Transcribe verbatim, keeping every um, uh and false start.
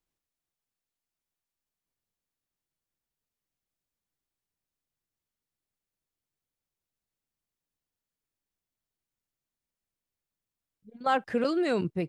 Bunlar kırılmıyor mu peki?